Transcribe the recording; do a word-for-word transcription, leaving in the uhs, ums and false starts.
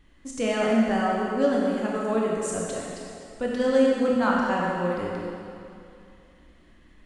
Dale and Belle would willingly have avoided the subject, but Lily would not have avoided.